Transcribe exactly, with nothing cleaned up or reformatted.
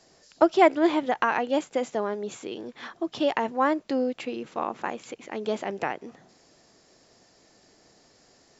Okay, I don't have the arc. I guess that's the one missing. Okay, I have one, two, three, four, five, six. I guess I'm done.